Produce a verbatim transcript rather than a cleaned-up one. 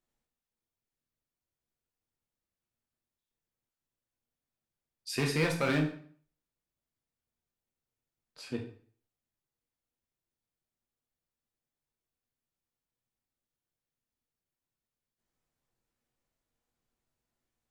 Sí, sí, está bien. Sí.